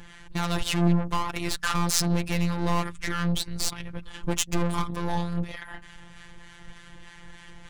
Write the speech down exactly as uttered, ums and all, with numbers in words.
Now the human body is constantly getting a lot of germs inside of it, which do not belong there.